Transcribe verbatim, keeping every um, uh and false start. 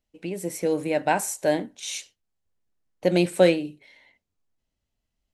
Pisa, esse eu ouvia bastante. Também foi.